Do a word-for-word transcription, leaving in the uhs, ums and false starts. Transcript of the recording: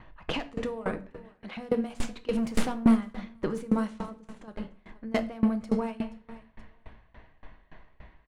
I kept the door open and heard a message given to some man that was in my father's study and that then went away.